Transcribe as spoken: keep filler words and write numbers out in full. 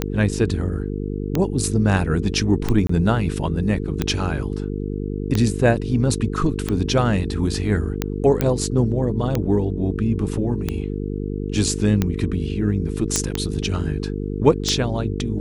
and I said to her, "What was the matter that you were putting the knife on the neck of the child?" "It is that he must be cooked for the giant who is here, or else no more of my world will be before me." Just then we could be hearing the footsteps of the giant. "What shall I do